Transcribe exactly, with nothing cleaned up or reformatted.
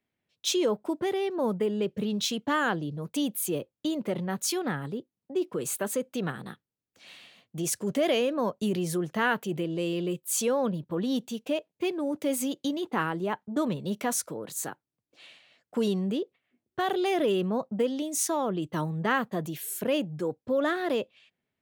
Ci occuperemo delle principali notizie internazionali di questa settimana. Discuteremo i risultati delle elezioni politiche tenutesi in Italia domenica scorsa. Quindi parleremo dell'insolita ondata di freddo polare